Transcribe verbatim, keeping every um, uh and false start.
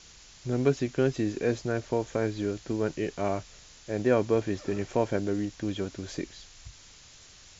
Number Sequence is S nine four five zero two one eight R and date of birth is twenty four February two zero two six